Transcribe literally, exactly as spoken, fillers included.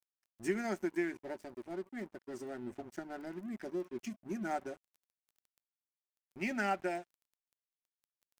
девяносто девять процентов аритмий, так называемые функциональные аритмии, которые учить не надо. Не надо.